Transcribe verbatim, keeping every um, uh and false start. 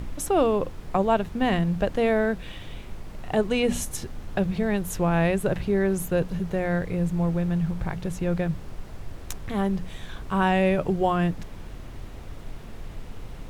also a lot of men, but they're, at least appearance-wise, appears that there is more women who practice yoga. And I want